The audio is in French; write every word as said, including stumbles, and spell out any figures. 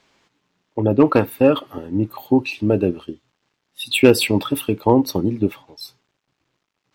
On a donc affaire à un micro-climat d'abri, situation très fréquente en Île-de-France.